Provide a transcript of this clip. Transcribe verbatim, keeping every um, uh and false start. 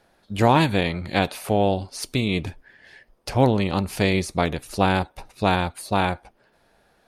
driving at full speed, totally unfazed by the flap, flap, flap.